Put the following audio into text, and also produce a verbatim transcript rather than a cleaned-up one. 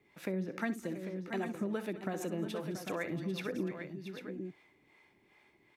affairs at Princeton and a prolific presidential historian who's written